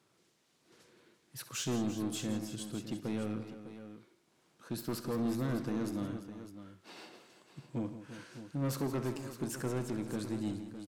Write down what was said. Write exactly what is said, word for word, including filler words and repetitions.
Искушение получается, что типа я... Христос сказал, не знаю, это я знаю. Вот. Насколько таких предсказателей каждый день.